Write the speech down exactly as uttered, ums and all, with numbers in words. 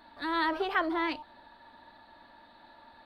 อ่าพี่ทำให้